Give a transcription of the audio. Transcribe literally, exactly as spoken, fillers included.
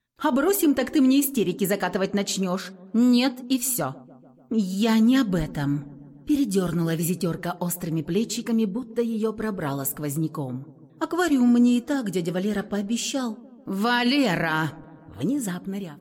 А бросим, так ты мне истерики закатывать начнешь. Нет, и все». «Я не об этом», – передернула визитерка острыми плечиками, будто ее пробрало сквозняком. «Аквариум мне и так дядя Валера пообещал». «Валера!» – внезапно рявкнул.